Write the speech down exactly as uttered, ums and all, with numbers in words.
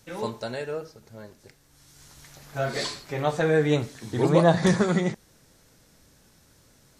Fontanero, exactamente. Claro, que, que no se ve bien. Ilumina.